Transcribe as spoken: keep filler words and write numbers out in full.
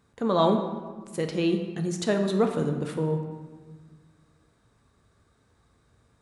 "Come along," said he, and his tone was rougher than before.